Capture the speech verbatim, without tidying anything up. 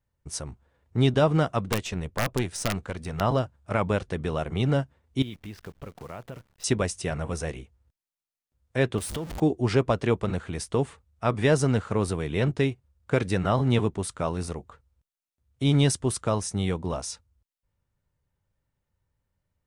недавно обдаченный папой в сан кардинала Роберто Белармино и епископ-прокуратор Себастьяно Вазари. Эту стопку уже потрепанных листов, обвязанных розовой лентой, кардинал не выпускал из рук и не спускал с нее глаз.